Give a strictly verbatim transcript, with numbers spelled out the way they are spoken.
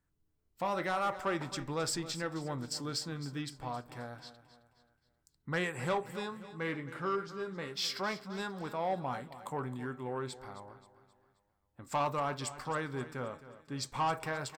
Father God, I pray that you bless each and every one that's listening to these podcasts. May it help them, may it encourage them, may it strengthen them with all might according to your glorious power. And Father, I just pray that uh, these podcasts